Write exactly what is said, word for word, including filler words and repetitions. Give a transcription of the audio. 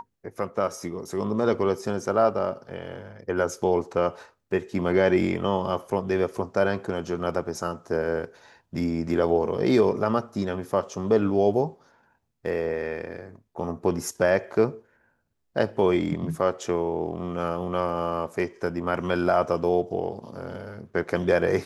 È fantastico. Secondo me la colazione salata è, è la svolta per chi magari no, affron- deve affrontare anche una giornata pesante di, di lavoro. E io la mattina mi faccio un bell'uovo eh, con un po' di speck e poi mi Mhm. faccio una, una fetta di marmellata dopo eh, per cambiare